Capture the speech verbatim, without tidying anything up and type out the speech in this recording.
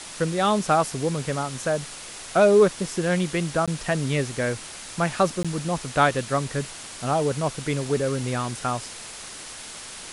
From the almshouse a woman came out and said, "Oh, if this had only been done ten years ago, my husband would not have died a drunkard, and I would not have been a widow in the almshouse."